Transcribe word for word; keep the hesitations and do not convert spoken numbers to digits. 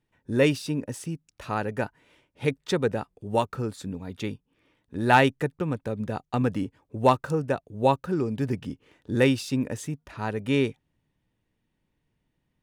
ꯂꯩꯁꯤꯡ ꯑꯁꯤ ꯊꯥꯔꯒ ꯍꯦꯛꯆꯕꯗ ꯋꯥꯈꯜꯁꯨ ꯅꯨꯡꯉꯥꯏꯖꯩ꯫ ꯂꯥꯏ ꯀꯠꯄ ꯃꯇꯝꯗ ꯑꯃꯗꯤ ꯋꯥꯈꯜꯗ ꯋꯥꯈꯜꯂꯣꯟꯗꯨꯗꯒꯤ ꯂꯩꯁꯤꯡ ꯑꯁꯤ ꯊꯥꯔꯒꯦ